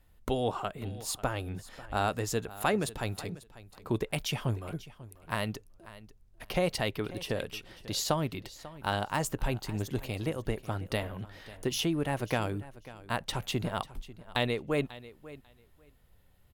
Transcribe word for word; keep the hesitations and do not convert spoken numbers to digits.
Borja in Spain, uh, there's a famous painting called the Ecce Homo, and a caretaker at the church decided, uh, as the painting was looking a little bit run down, that she would have a go at touching it up, and it went